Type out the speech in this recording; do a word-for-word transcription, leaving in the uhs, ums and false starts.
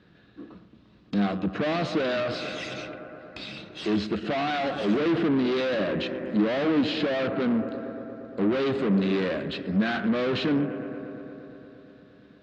Now, the process is to file away from the edge. You always sharpen away from the edge. In that motion,